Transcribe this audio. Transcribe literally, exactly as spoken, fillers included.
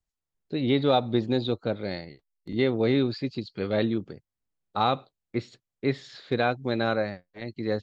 तो ये जो आप बिजनेस जो कर रहे हैं, ये वही उसी चीज पे, वैल्यू पे। आप इस इस फिराक में ना रहे हैं कि जैसे